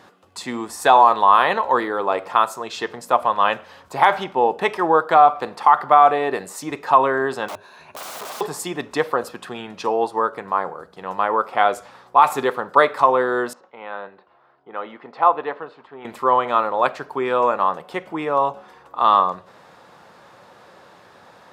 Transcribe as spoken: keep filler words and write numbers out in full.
to sell online, or you're like constantly shipping stuff online, to have people pick your work up and talk about it and see the colors and to see the difference between Joel's work and my work. You know, my work has lots of different bright colors, and you know, you can tell the difference between throwing on an electric wheel and on the kick wheel. Um,